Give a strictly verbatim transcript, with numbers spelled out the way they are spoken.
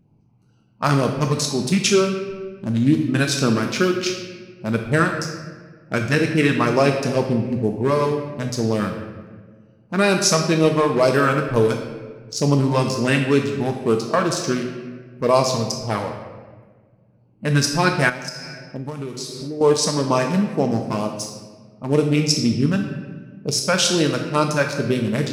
I'm a public school teacher and a youth minister in my church and a parent. I've dedicated my life to helping people grow and to learn. And I am something of a writer and a poet, someone who loves language both for its artistry, but also its power. In this podcast, I'm going to explore some of my informal thoughts on what it means to be human, especially in the context of being an educator.